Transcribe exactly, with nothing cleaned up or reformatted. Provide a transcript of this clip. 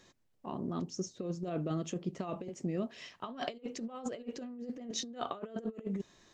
Anlamsız sözler bana çok hitap etmiyor. Ama elektro bazı elektronik müziklerin içinde arada böyle